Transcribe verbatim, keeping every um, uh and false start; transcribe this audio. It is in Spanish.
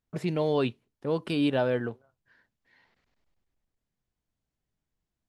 si no voy. Tengo que ir a verlo.